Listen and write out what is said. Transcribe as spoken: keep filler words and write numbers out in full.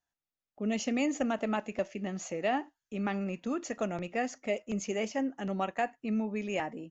Coneixements de matemàtica financera i magnituds econòmiques que incideixen en el mercat immobiliari.